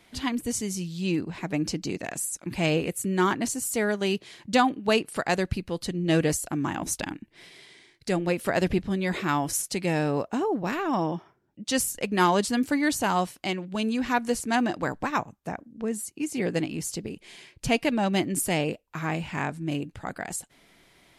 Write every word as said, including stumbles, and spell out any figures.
Sometimes this is you having to do this, okay? It's not necessarily, don't wait for other people to notice a milestone. Don't wait for other people in your house to go, oh, wow. Just acknowledge them for yourself. And when you have this moment where, wow, that was easier than it used to be, take a moment and say, I have made progress.